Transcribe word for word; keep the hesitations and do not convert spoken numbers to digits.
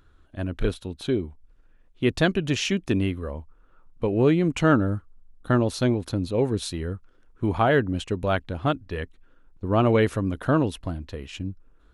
and a pistol too. He attempted to shoot the Negro, but William Turner, Colonel Singleton's overseer, who hired Mister Black to hunt Dick, the runaway from the colonel's plantation,